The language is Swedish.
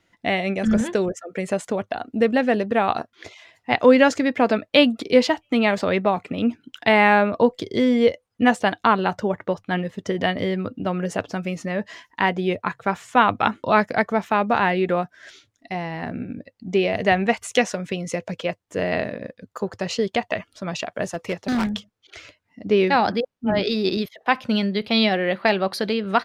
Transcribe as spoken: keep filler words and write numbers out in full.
En ganska mm. stor som prinsesstårta. Det blev väldigt bra. Och idag ska vi prata om äggersättningar och så i bakning. Och i nästan alla tårtbottnar nu för tiden i de recept som finns nu är det ju aquafaba. Och aquafaba är ju då det, den vätska som finns i ett paket kokta kikärtor som man köper, så här tetrapack. Mm. Det är ju... Ja, det är i, i förpackningen. Du kan göra det själv också. Det är vatten